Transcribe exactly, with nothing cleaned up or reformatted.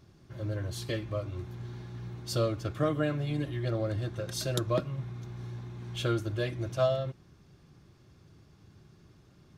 and then an escape button. So to program the unit, you're going to want to hit that center button. It shows the date and the time.